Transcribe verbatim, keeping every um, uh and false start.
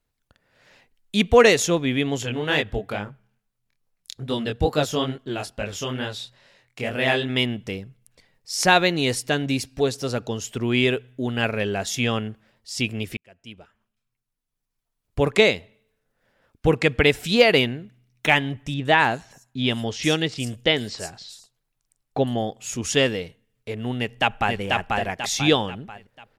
Y por eso vivimos en una época donde pocas son las personas que realmente saben y están dispuestas a construir una relación significativa. ¿Por qué? Porque prefieren cantidad y emociones intensas, como sucede en una etapa de etapa, atracción, etapa, etapa,